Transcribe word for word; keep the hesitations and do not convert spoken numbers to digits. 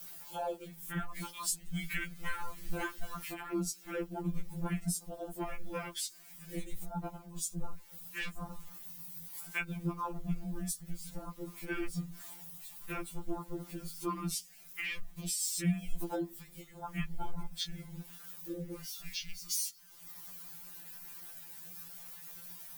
Following Faircast weekend where Mark Marquez had one of the greatest qualifying laps in any Formula motorsport ever. And then went on to win the race because Mark Marquez, and that's what Mark Marquez does. And the same of the year in Moto two. Oh my sweet Jesus.